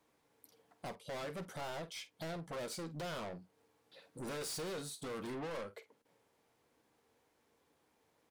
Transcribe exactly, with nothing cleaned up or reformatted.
Apply the patch and press it down. This is dirty work.